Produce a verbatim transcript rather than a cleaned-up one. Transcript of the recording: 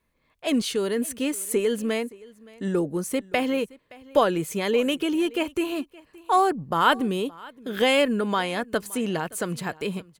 Insurance کے sales man لوگوں سے پہلے پالیسیاں لینے کے لیے کہتے ہیں اور بعد میں غیر نمایاں تفصیلات سمجھاتے ہیں۔